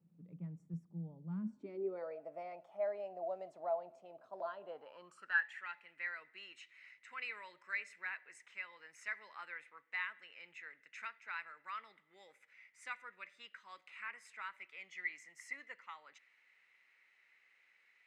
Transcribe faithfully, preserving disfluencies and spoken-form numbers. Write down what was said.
against the school. Last January, the van carrying the women's rowing team collided into that truck in Vero Beach. twenty-year-old Grace Rett was killed and several others were badly injured. The truck driver, Ronald Wolf, suffered what he called catastrophic injuries and sued the college.